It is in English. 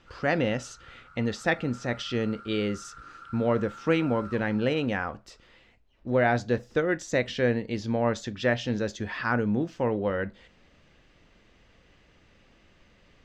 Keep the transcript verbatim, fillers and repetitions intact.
premise, and the second section is more the framework that I'm laying out. Whereas the third section is more suggestions as to how to move forward.